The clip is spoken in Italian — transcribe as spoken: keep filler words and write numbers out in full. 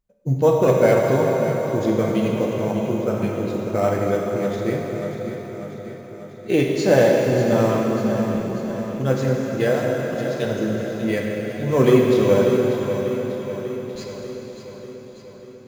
Un posto aperto, così i bambini possono assolutamente giocare, divertirsi. E c'è una una un'agenzia, non so se sia un'agenzia, un noleggio, ecco.